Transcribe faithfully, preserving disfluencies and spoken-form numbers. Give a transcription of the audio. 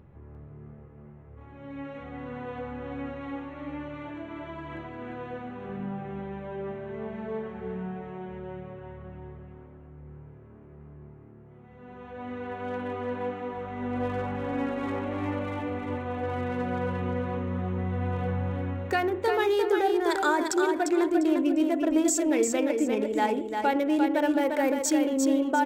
ആറ്റിങ്ങൽ പട്ടണത്തിന്റെ വിവിധ പ്രദേശങ്ങൾ വെള്ളത്തിനടിയിലായി. പനവേലിപ്പറമ്പ്, കരിച്ചേരി, മീമ്പാട്,